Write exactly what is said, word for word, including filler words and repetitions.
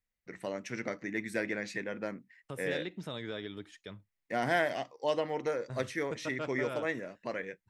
falan çocuk aklıyla güzel gelen şeylerden. e, Kasiyerlik mi sana güzel geliyordu küçükken? Ya he, o adam orada açıyor şeyi koyuyor falan ya, parayı.